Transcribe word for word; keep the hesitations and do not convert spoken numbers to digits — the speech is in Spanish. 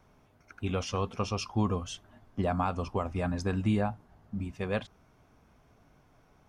y los otros oscuros, llamados guardianes del día, viceversa.